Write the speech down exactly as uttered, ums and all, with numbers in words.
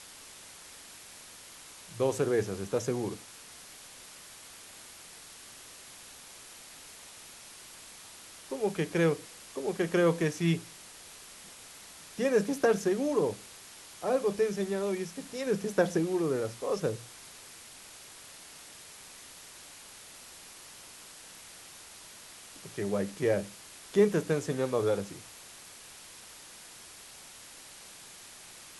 Dos cervezas, ¿estás seguro? ¿Cómo que creo? ¿Cómo que creo que sí? Tienes que estar seguro. Algo te he enseñado y es que tienes que estar seguro de las cosas. Que guayquear. ¿Quién te está enseñando a hablar así?